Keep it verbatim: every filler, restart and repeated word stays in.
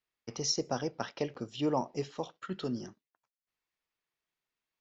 été séparés par quelque violent effort pluttonien.